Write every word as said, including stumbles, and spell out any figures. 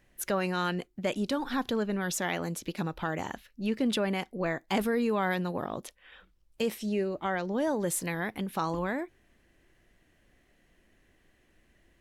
going on that you don't have to live in Mercer Island to become a part of. You can join it wherever you are in the world. If you are a loyal listener and follower,